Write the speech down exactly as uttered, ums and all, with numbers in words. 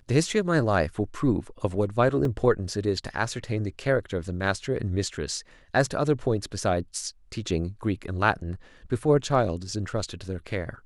The history of my life will prove of what vital importance it is to ascertain the character of the master and mistress, as to other points besides teaching Greek and Latin, before a child is entrusted to their care.